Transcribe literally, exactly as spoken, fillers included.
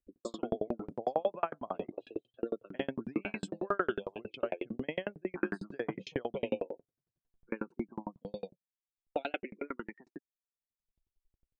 the soul with all thy might, and these words which I command thee this day shall be. Pero así como que toda la película parece que